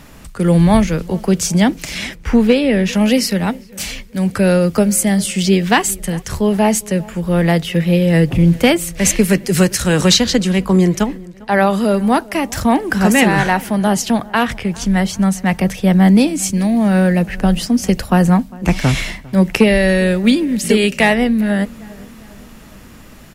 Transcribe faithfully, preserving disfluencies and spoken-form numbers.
que l'on mange au quotidien pouvait changer cela. Donc euh, comme c'est un sujet vaste, trop vaste pour euh, la durée euh, d'une thèse. Parce que votre, votre recherche a duré combien de temps ? Alors euh, moi quatre ans grâce à la fondation Arc qui m'a financé ma quatrième année. Sinon euh, la plupart du temps c'est trois ans. D'accord. Donc euh, oui, c'est Donc... quand même... Euh,